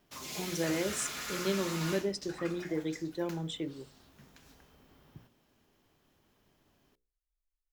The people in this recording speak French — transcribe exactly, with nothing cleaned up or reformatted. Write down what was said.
González est né dans une modeste famille d'agriculteurs manchegos.